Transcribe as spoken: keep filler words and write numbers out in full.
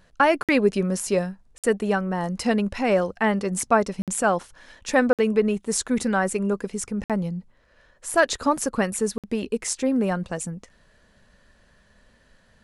I agree with you, monsieur, said the young man, turning pale and, in spite of himself, trembling beneath the scrutinizing look of his companion. Such consequences would be extremely unpleasant.